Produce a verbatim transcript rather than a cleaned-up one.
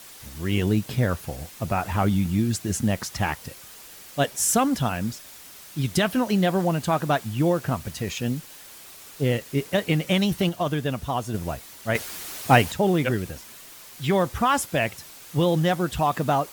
really careful about how you use this next tactic. But sometimes you definitely never want to talk about your competition in, in anything other than a positive light, right? I totally agree yep. with this. Your prospect will never talk about